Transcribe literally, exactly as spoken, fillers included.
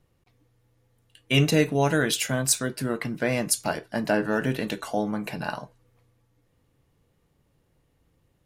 Intake water is transferred through a conveyance pipe and diverted into Coleman Canal.